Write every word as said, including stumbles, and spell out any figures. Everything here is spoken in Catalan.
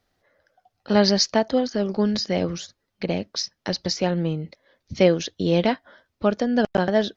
Les estàtues d'alguns déus grecs, especialment Zeus i Hera, porten de vegades